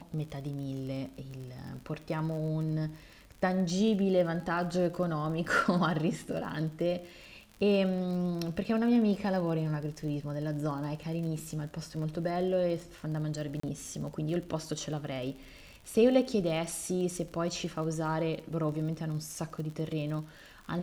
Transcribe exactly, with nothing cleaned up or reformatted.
metà di mille, il, portiamo un tangibile vantaggio economico al ristorante, e, perché una mia amica lavora in un agriturismo della zona, è carinissima, il posto è molto bello e fa da mangiare benissimo, quindi io il posto ce l'avrei. Se io le chiedessi se poi ci fa usare, loro ovviamente hanno un sacco di terreno, hanno